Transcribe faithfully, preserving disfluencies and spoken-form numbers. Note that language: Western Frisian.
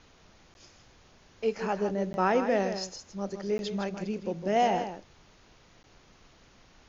Ik ha der net by west, want ik lis my gryp op bêd.